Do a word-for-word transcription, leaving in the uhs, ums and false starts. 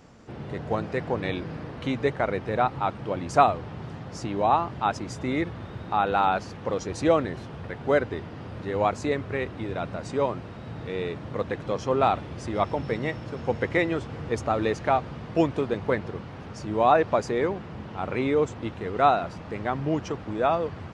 que cuente con el kit de carretera actualizado. Si va a asistir a las procesiones, recuerde llevar siempre hidratación, eh, protector solar. Si va con, peñe, con pequeños, establezca puntos de encuentro. Si va de paseo a ríos y quebradas, tenga mucho cuidado